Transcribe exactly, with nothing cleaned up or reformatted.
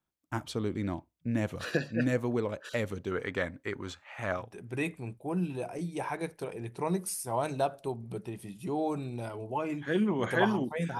Absolutely not. Never. Never will I ever do it again. It was hell. بريك من كل اي حاجه الكترونيكس، سواء لابتوب، تلفزيون، موبايل. حلو انت حلو حرفيا